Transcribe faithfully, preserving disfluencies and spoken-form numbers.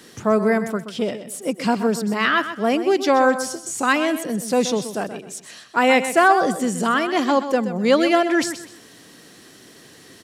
program for kids. It covers math, language arts, science, and social studies. I X L is designed to help them really understand